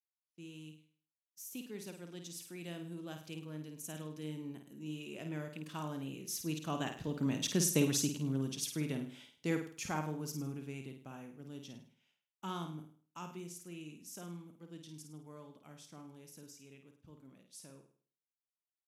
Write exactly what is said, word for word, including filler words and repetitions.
the seekers of religious freedom who left England and settled in the American colonies. We'd call that pilgrimage because they were seeking religious freedom. Their travel was motivated by religion. Um, obviously, some religions in the world are strongly associated with pilgrimage. So